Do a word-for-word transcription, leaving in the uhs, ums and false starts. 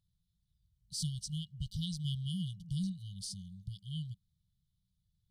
So it's not because my mind doesn't want to sin, but I'm